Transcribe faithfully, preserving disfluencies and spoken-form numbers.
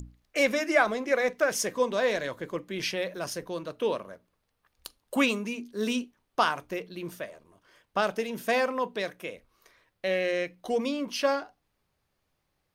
e vediamo in diretta il secondo aereo che colpisce la seconda torre. Quindi lì parte l'inferno. Parte l'inferno perché eh, comincia